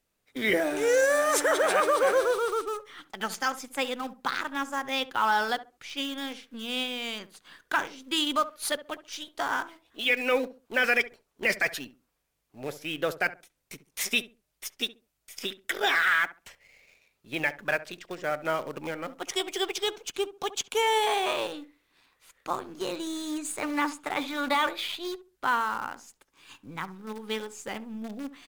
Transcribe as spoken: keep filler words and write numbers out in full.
Dostal sice jenom pár na zadek, ale lepší než nic. Každý bod se počítá. Jednou na zadek nestačí. Musí dostat tři, tři, třikrát. Jinak, bratříčku, žádná odměna. Počkej, počkej, počkej, počkej, počkej. V pondělí jsem nastražil další pást. Namluvil jsem mu,